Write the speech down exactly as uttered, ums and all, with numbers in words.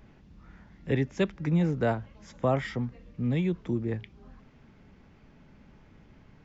рецепт гнезда с фаршем на ютубе